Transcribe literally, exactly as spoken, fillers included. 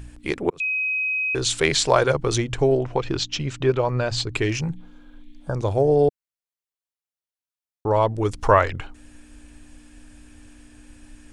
It was his face light up as he told what his chief did on this occasion, and the whole throbbed with pride.